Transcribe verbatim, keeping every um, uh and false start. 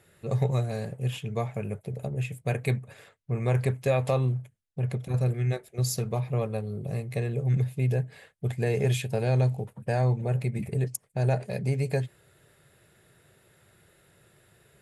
اللي هو قرش البحر، اللي بتبقى ماشي في مركب والمركب تعطل، مركب تعطل منك في نص البحر ولا ال- ايا كان اللي هم فيه ده، وتلاقي قرش طالع لك وبتاع والمركب يتقلب. فلا، دي دي كانت